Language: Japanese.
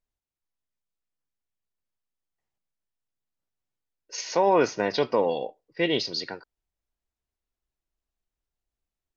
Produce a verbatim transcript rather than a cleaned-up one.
そうですね。ちょっと、フェリーにしても時間か